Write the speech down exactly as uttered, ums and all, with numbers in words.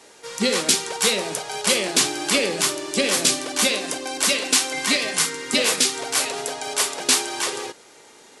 Yeah, yeah, yeah, yeah, yeah, yeah, yeah, yeah, yeah.